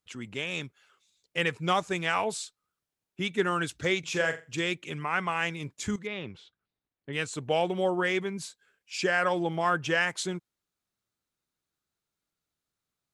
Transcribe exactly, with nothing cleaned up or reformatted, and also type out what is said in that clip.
game. And if nothing else, he can earn his paycheck, Jake, in my mind, in two games against the Baltimore Ravens, shadow Lamar Jackson.